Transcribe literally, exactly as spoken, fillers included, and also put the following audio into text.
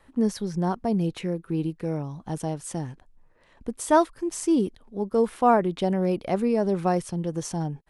Agnes was not by nature a greedy girl, as I have said, but self-conceit will go far to generate every other vice under the sun.